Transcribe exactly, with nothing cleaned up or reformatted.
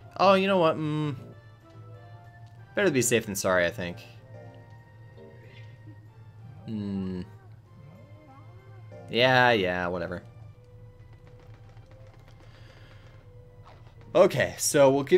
Oh, you know what? Mm, better to be safe than sorry, I think. Hmm. Yeah, yeah, whatever. Okay, so we'll give